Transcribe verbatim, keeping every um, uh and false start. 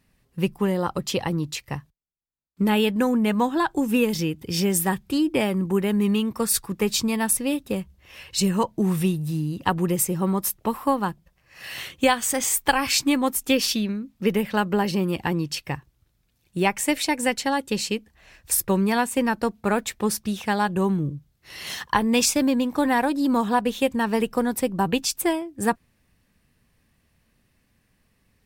vykulila oči Anička. Najednou nemohla uvěřit, že za týden bude miminko skutečně na světě, že ho uvidí a bude si ho moct pochovat. Já se strašně moc těším, vydechla blaženě Anička. Jak se však začala těšit, vzpomněla si na to, proč pospíchala domů. A než se miminko narodí, mohla bych jet na Velikonoce k babičce? Za